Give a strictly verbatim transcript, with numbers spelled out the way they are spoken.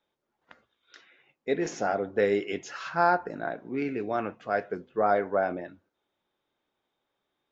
It is Saturday, it's hot, and I really want to try the dry ramen.